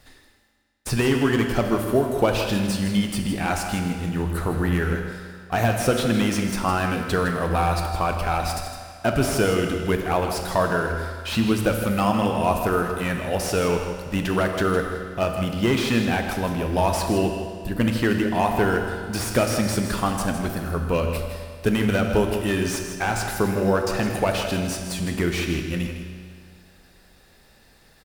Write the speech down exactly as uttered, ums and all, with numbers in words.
Today we're going to cover four questions you need to be asking in your career. I had such an amazing time during our last podcast episode with Alex Carter. She was the phenomenal author and also the director of mediation at Columbia Law School. You're going to hear the author discussing some content within her book. The name of that book is Ask for More, ten Questions to Negotiate Anything.